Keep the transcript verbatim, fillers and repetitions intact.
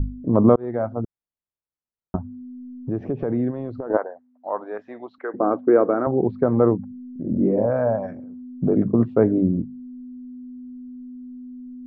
मतलब एक ऐसा जिसके शरीर में ही उसका घर है, और जैसे ही उसके पास कोई आता है ना वो उसके अंदर। ये बिल्कुल सही।